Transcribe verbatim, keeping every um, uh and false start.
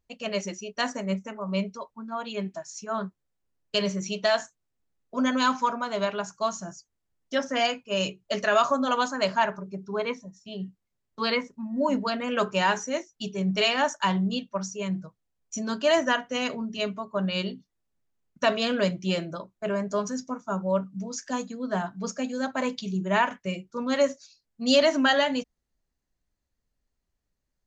que necesitas en este momento una orientación, que necesitas una nueva forma de ver las cosas. Yo sé que el trabajo no lo vas a dejar porque tú eres así. Tú eres muy buena en lo que haces y te entregas al mil por ciento. Si no quieres darte un tiempo con él, también lo entiendo, pero entonces, por favor, busca ayuda, busca ayuda para equilibrarte. Tú no eres, ni eres mala ni